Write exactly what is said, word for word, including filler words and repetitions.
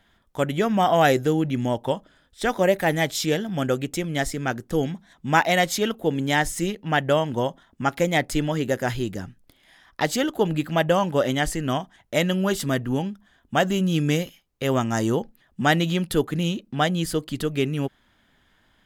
kod joma oa e dhoudi moko chokore kanyachiel mondo gitim nyasi mag thum, ma en achiel kuom nyasi madongo ma Kenya timo higa ka higa. Achiel kuom gik madongo e nyasino en ng'wech maduong' madhi nyime e wang'ayo ma nigi mtokni manyiso kit ogendini